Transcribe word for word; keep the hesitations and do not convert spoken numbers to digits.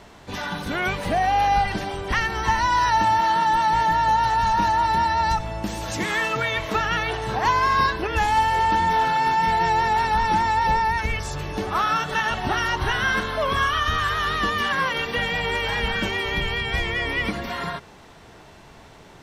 Through faith and love, till we find a place on the path unwinding.